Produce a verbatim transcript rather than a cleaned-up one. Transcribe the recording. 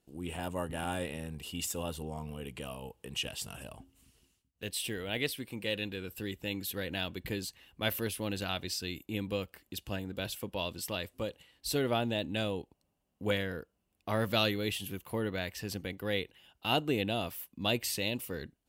we have our guy, and he still has a long way to go in Chestnut Hill. That's true. And I guess we can get into the three things right now, because my first one is obviously Ian Book is playing the best football of his life. But sort of on that note, where our evaluations with quarterbacks hasn't been great, oddly enough, Mike Sanford